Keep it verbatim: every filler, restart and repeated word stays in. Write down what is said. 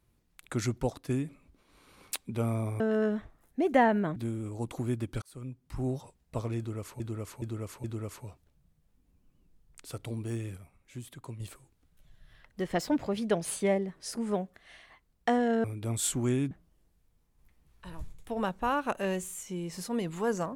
que je portais d'un... Euh, mesdames. De retrouver des personnes pour parler de la foi, de la foi, de la foi, de la foi. Ça tombait juste comme il faut. De façon providentielle, souvent. Euh... D'un souhait. Alors, pour ma part, euh, c'est, ce sont mes voisins